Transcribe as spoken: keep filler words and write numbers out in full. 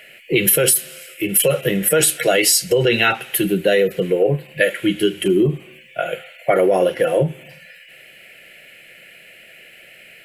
in first in, in first place, building up to the day of the Lord, that we did do uh, quite a while ago.